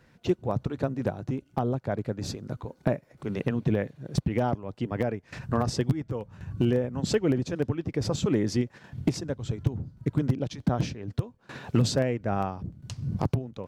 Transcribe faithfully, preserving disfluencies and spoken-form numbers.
C quattro i candidati alla carica di sindaco. Eh, quindi è inutile spiegarlo a chi magari non ha seguito, le, non segue le vicende politiche sassolesi, il sindaco sei tu e quindi la città ha scelto, lo sei da appunto